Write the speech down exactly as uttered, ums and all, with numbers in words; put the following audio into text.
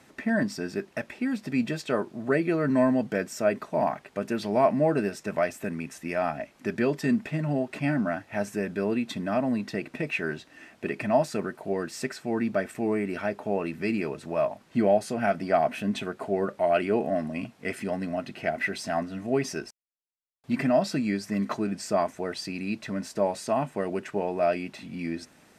appearances, it appears to be just a regular normal bedside clock, but there's a lot more to this device than meets the eye. The built-in pinhole camera has the ability to not only take pictures, but it can also record six forty by four eighty high quality video as well. You also have the option to record audio only if you only want to capture sounds and voices. You can also use the included software C D to install software which will allow you to use